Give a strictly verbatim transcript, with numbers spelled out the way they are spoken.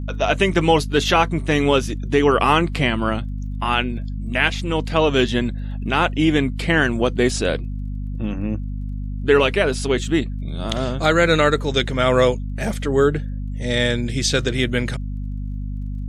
I think the most the shocking thing was they were on camera on national television, not even caring what they said. Mm-hmm. They're like, yeah, this is the way it should be. Uh, I read an article that Kamau wrote afterward, and he said that he had been